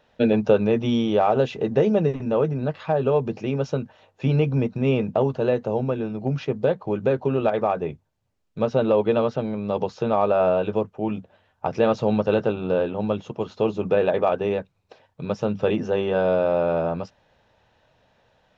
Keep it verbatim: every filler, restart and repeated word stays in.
ان انت النادي على ش... دايما النوادي الناجحه اللي هو بتلاقيه مثلا في نجم اتنين او ثلاثه هم اللي نجوم شباك والباقي كله لعيبه عاديه. مثلا لو جينا مثلا بصينا على ليفربول، هتلاقي مثلا هم ثلاثه اللي هم السوبر ستارز والباقي لعيبه عاديه. مثلا فريق زي آه، مثلا